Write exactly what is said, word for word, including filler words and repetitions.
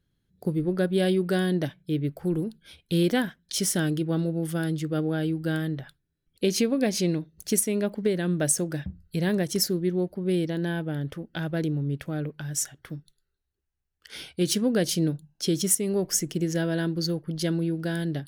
ku bibuga bya Uganda ebikulu era kisangibwa mu buvanjuba bwa Uganda. Ekibuga kino kisinga kubeera mu Basoga era nga kisuubirwa okubeera n'abantu abali mu mitwalo asatu. Ekibuga kino kye kisinga okusikiriza abalambuzi okujja mu Uganda